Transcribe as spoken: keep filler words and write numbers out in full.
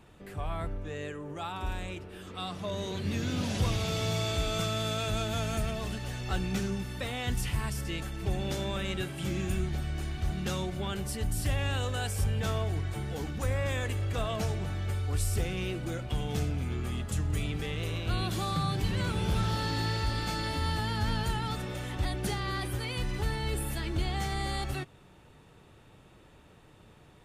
Carpet ride, a whole new world, a new fantastic point of view. No one to tell us no, or where to go, or say we're only dreaming. A whole new world, a dazzling place I never